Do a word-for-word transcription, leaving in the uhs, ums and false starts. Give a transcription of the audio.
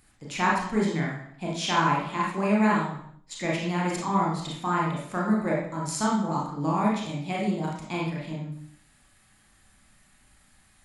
The trapped prisoner had shied halfway around, stretching out his arms to find a firmer grip on some rock large and heavy enough to anchor him.